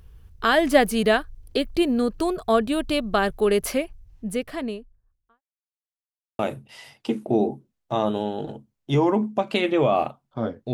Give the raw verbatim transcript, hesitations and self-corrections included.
Al Jazeera একটি নতুন audio tape বার করেছে, যেখানেはい。結構、あの、ヨーロッパ系では、はい。